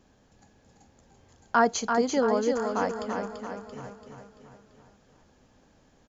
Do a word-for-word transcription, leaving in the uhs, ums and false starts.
а четыре ловит хакера.